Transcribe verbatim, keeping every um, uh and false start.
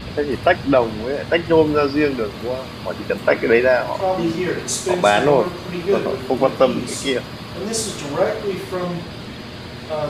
Thế chỉ tách đồng với tách nhôm ra riêng được đúng không? Họ chỉ cần tách cái đấy ra họ, họ bán thôi, còn họ không quan tâm cái kia.